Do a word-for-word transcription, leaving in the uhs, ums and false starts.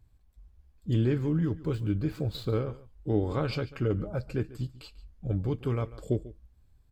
Il évolue au poste de défenseur au Raja Club Athletic en Botola Pro.